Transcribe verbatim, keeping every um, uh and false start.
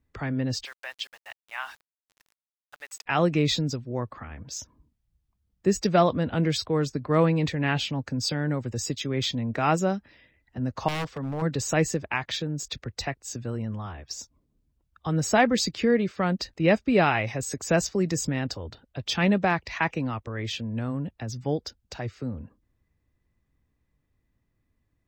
Prime Minister Benjamin Netanyahu amidst allegations of war crimes. This development underscores the growing international concern over the situation in Gaza and the call for more decisive actions to protect civilian lives. On the cybersecurity front, the F B I has successfully dismantled a China-backed hacking operation known as Volt Typhoon.